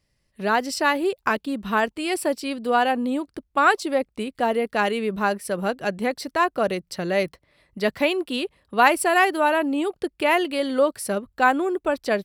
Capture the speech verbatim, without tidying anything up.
राजशाही आकि भारतीय सचिव द्वारा नियुक्त पाँच व्यक्ति कार्यकारी विभागसभक अध्यक्षता करैत छलथि, जखनि कि वायसराय द्वारा नियुक्त कयल गेल लोकसभ कानून पर चर्चा